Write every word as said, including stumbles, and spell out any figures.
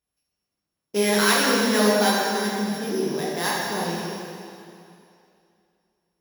And I didn't even know if I was gonna continue at that point.